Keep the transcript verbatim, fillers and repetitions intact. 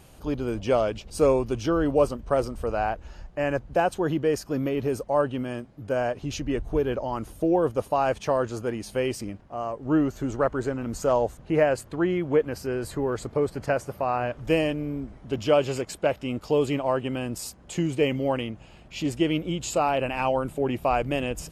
to the judge, so the jury wasn't present for that. And that's where he basically made his argument that he should be acquitted on four of the five charges that he's facing. Uh, Ruth, who's representing himself, he has three witnesses who are supposed to testify. Then the judge is expecting closing arguments Tuesday morning. She's giving each side an hour and forty-five minutes.